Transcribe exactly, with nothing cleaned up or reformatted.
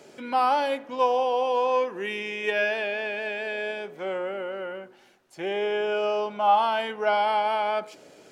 my glory ever, till my rapture